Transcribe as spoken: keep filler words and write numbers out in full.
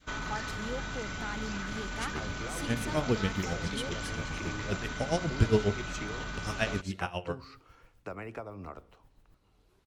And probably maybe more expensive, but they all bill by the hour. D'Amèrica del Nord.